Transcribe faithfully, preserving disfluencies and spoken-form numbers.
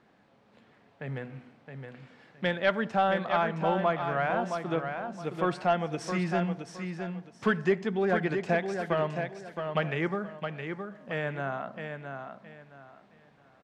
Amen. Amen. Man, every time, Man, every I, mow time I mow my grass for the, grass, the first time of the, the season, of the season, predictably, predictably I get a text, get from, a text from my neighbor, my neighbor, and uh, and uh, and. Uh,